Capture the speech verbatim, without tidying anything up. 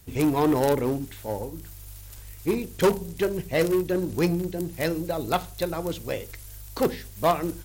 hing on our old fold. He tugged and held and winged and held aloft till I was wake. Cush, burn,